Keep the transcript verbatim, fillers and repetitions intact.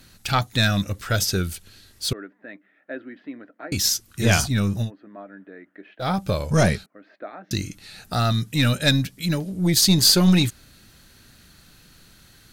top-down, oppressive sort of thing, as we've seen with ICE, is, yeah. you know, almost a modern-day Gestapo, right. or Stasi. Um, you know, and, you know, we've seen so many